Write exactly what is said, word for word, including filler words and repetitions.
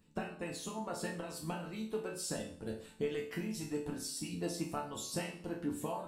Tanta insomma sembra smarrito per sempre e le crisi depressive si fanno sempre più forti